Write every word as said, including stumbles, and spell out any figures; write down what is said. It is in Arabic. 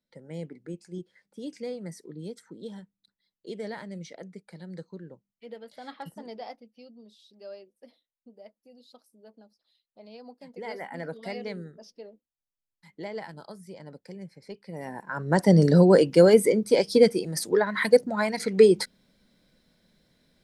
التنمية بالبيت ليه، تيجي تلاقي مسؤوليات فوقيها. ايه ده؟ لا انا مش قد الكلام ده كله. ايه ده؟ بس انا حاسه ان ده اتيتيود مش جواز. ده اتيتيود الشخص ذات نفسه. يعني هي ممكن لا تتجوز لا انا سن صغير بتكلم، ومتبقاش كده. لا لا انا قصدي انا بتكلم في فكرة عامة، اللي هو الجواز انت اكيد هتبقي مسؤولة عن حاجات معينة في البيت.